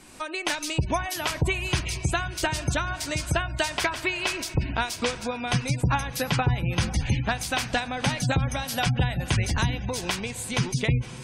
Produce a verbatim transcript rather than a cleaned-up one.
In a me while or tea, sometimes chocolate, sometimes coffee. A good woman is hard to find, and sometimes I write or a love line and say I will miss you, okay?